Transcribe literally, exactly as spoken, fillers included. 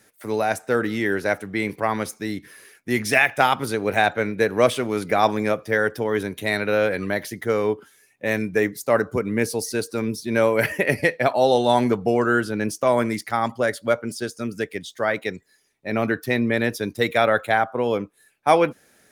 for the last thirty years after being promised the the exact opposite would happen, that Russia was gobbling up territories in Canada and Mexico, and they started putting missile systems, you know, all along the borders and installing these complex weapon systems that could strike in, in under ten minutes and take out our capital. And how would